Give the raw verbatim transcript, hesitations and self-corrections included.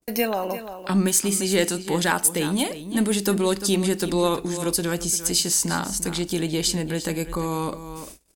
dělalo. A myslíš si, že je to pořád stejně? Nebo že to bylo tím, že to bylo už v roce dva tisíce šestnáct, takže ti lidi ještě nebyli tak jako